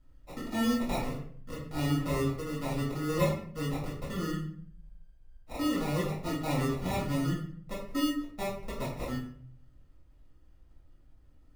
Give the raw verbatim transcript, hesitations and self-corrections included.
and ten, and goes to the base of the list with letter T. Teammate and end seven, the seat at the bottom.